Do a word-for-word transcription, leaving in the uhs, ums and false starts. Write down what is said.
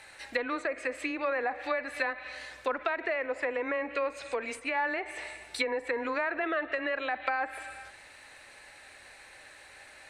del uso excesivo de la fuerza por parte de los elementos policiales, quienes en lugar de mantener la paz